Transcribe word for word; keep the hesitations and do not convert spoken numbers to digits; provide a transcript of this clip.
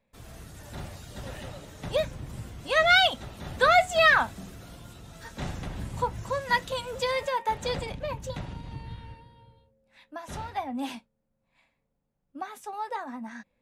や、やばい、どうしよう。こ、こんな拳銃じゃ太刀打ちで、ね、チーン。まあそうだよね。まあそうだわな。